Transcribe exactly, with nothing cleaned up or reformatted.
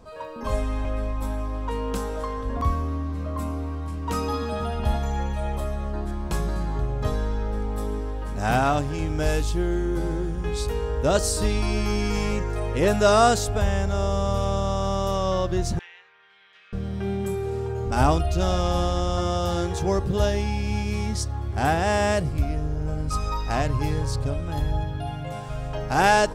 Now he measures the sea in the span of his hand. Mountains were placed at his, at his command. At